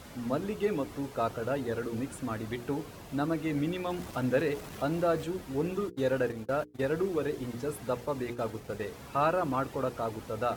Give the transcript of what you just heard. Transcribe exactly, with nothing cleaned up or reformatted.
ಮಲ್ಲಿಗೆ ಮತ್ತು ಕಾಕಡ ಎರಡು ಮಿಕ್ಸ್ ಮಾಡಿಬಿಟ್ಟು ನಮಗೆ ಮಿನಿಮಮ್ ಅಂದರೆ ಅಂದಾಜು ಒಂದು ಎರಡರಿಂದ ಎರಡೂವರೆ ಇಂಚಸ್ ದಪ್ಪ ಬೇಕಾಗುತ್ತದೆ. ಹಾರ ಮಾಡ್ಕೊಡಕ್ಕಾಗುತ್ತದಾ